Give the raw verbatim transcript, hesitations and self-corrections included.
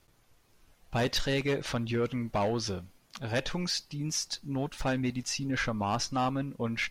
Beiträge von Jürgen Bause: Rettungsdienst, notfallmedizinische Maßnahmen und